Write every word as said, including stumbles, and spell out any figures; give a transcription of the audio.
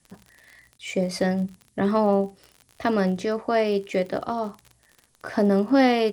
学生，然后他们就会觉得哦，可能会